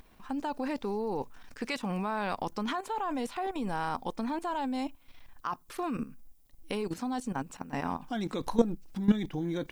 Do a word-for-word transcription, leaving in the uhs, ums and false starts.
한다고 해도 그게 정말 어떤 한 사람의 삶이나 어떤 한 사람의 아픔에 우선하진 않잖아요. 아니, 그러니까 그건 분명히 동의가